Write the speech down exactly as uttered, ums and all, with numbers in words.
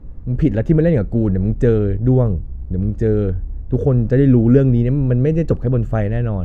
มึงผิดแล้วที่มาเล่นกับกูเดี๋ยวมึงเจอด้วงเดี๋ยวมึงเจอทุกคนจะได้รู้เรื่องนี้เนี่ยมันไม่ได้จบแค่บนไฟแน่นอน